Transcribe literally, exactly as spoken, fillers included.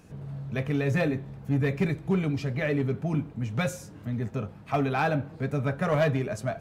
لكن لا زالت في ذاكره كل مشجعي ليفربول مش بس في انجلترا، حول العالم بيتذكروا هذه الاسماء.